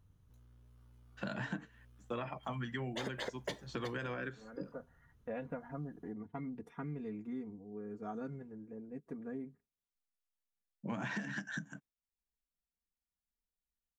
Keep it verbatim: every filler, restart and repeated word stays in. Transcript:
فالصراحه محمل جيم وبقول لك بصوت عشان ربنا لو عارف. يعني انت يعني انت محمل محمل بتحمل الجيم وزعلان من ال- النت ملايج.